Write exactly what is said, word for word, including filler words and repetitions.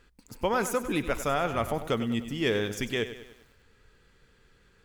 C'est pas mal ça pour les personnages, dans le fond, de Community. Euh, c'est que